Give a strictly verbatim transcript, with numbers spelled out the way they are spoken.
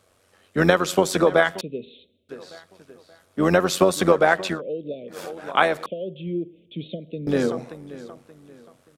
You're never supposed to go back to this. this. You were never supposed to go back to your old life. I have called you to something new.